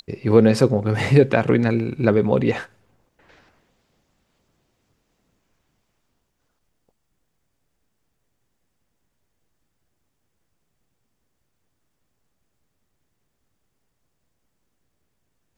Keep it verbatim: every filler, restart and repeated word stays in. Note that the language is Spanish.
Y bueno, eso como que medio te arruina l- la memoria.